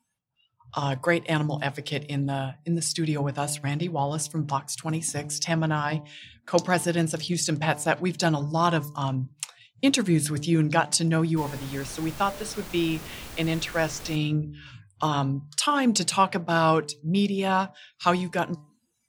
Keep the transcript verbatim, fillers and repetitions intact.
a great animal advocate in the in the studio with us, Randy Wallace from Fox twenty-six. Tam and I, co-presidents of Houston PetSet, we've done a lot of um, interviews with you and got to know you over the years. So we thought this would be an interesting um, time to talk about media, how you got